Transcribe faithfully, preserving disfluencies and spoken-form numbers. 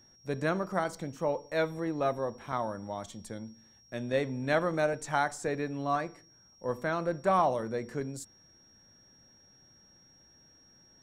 The Democrats control every lever of power in Washington, and they've never met a tax they didn't like or found a dollar they couldn't